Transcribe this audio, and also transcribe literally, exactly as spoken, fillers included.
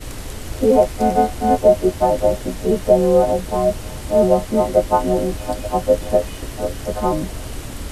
We have previously identified that if they were advised, it was not the partner in charge of the church to come.